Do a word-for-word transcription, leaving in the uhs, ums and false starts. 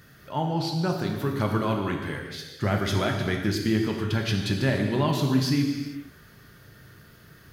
Almost nothing for covered auto repairs. Drivers who activate this vehicle protection today will also receive